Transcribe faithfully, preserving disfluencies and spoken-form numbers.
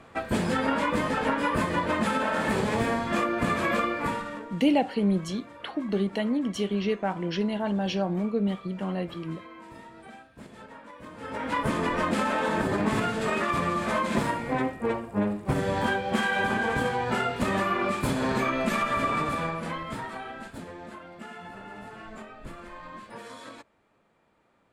Dès l'après-midi, troupes britanniques dirigées par le général-major Montgomery dans la ville.